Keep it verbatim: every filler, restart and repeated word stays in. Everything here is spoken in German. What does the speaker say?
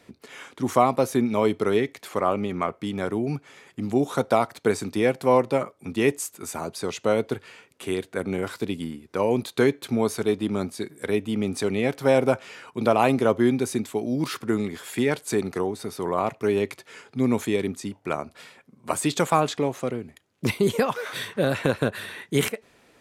Daraufhin sind neue Projekte, vor allem im alpinen Raum, im Wochentakt präsentiert worden und jetzt, ein halbes Jahr später, kehrt Ernüchterung ein. Da und dort muss redimensioniert werden und allein Graubünden sind von ursprünglich vierzehn grossen Solarprojekten nur noch vier im Zeitplan. Was ist da falsch gelaufen, René? ja, äh, ich...